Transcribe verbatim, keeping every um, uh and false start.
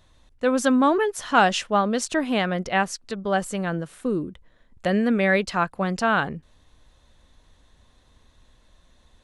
There was a moment's hush while Mister Hammond asked a blessing on the food. Then the merry talk went on.